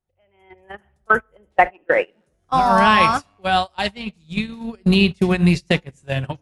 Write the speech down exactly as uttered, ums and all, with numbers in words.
and in first and second grade. All right. Well, I think you need to win these tickets then.